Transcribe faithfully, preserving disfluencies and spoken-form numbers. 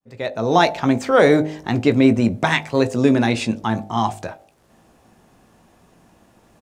to get the light coming through and give me the backlit illumination I'm after.